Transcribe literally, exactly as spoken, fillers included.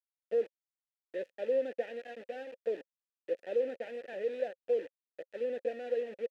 قل. يسألونك عن الأنفال قل. يسألونك عن الأهلة قل. يسألونك ماذا ينفقون